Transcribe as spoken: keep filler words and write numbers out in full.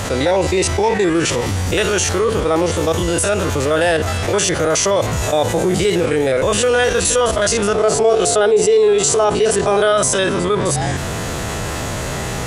Я вот весь пробный вышел, и это очень круто, потому что батутный центр позволяет очень хорошо э, похудеть, например. В общем, на это все. Спасибо за просмотр. С вами Зенин Вячеслав. Если понравился этот выпуск,